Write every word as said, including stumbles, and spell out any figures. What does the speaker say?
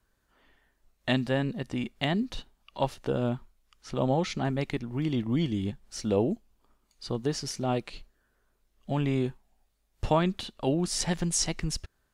And then at the end of the slow motion I make it really really slow. So this is like only zero point zero seven seconds.